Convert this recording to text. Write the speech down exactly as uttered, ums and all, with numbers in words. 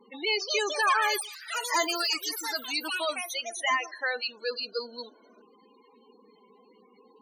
Miss you guys. Anyway, this is a beautiful zigzag curly, really blue